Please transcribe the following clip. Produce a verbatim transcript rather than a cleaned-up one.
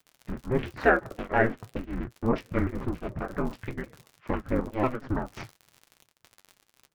Website eins punkt de ursprüngliche Verbreitungstitel von Februar bis März.